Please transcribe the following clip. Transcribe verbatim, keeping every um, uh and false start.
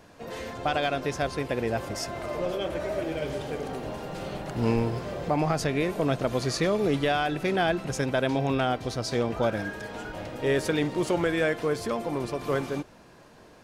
para garantizar su integridad física. Adelante, ¿qué pedirá el Ministerio Público? Mm, vamos a seguir con nuestra posición y ya al final presentaremos una acusación coherente. Eh, se le impuso medida de cohesión, como nosotros entendemos.